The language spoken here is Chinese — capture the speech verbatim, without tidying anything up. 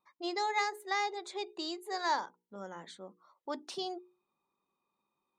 你都让 Slide 吹笛子了，罗拉说。我听